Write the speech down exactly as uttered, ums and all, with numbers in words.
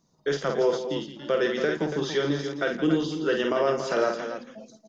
esta voz y, para evitar confusiones, algunos la llamaban Salat.